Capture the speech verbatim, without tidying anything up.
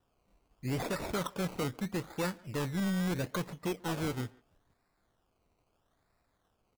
Les chercheurs consolent toutefois de diminuer la quantité avérée.